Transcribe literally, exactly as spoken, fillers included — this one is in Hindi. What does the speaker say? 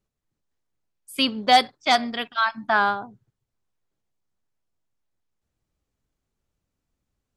शिवदत्त चंद्रकांता।